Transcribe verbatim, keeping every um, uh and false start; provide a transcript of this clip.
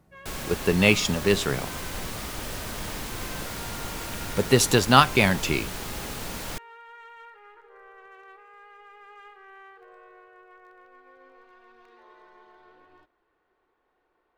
with the nation of Israel. But this does not guarantee